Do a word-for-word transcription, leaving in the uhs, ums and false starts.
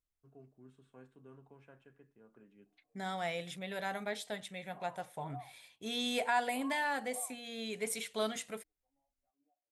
um concurso só estudando com o ChatGPT, eu acredito. Não, é, eles melhoraram bastante mesmo a plataforma. E além da, desse, desses planos